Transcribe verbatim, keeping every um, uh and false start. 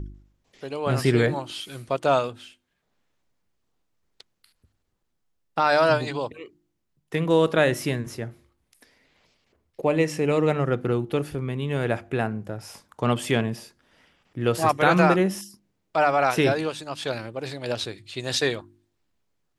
Pero No bueno, sirve. seguimos empatados. Ah, y ahora venís vos. Tengo otra de ciencia. ¿Cuál es el órgano reproductor femenino de las plantas? Con opciones. Los No, pero esta. estambres. Pará, pará, la Sí, digo sin opciones, me parece que me la sé. Gineceo.